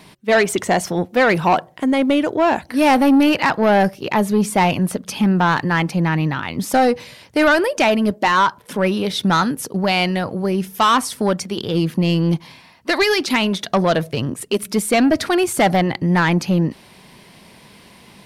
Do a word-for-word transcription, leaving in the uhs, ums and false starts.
very successful, very hot, and they meet at work. Yeah, they meet at work, as we say, in September nineteen ninety-nine. So they were only dating about three-ish months when we fast forward to the evening that really changed a lot of things. It's December twenty-seventh, nineteen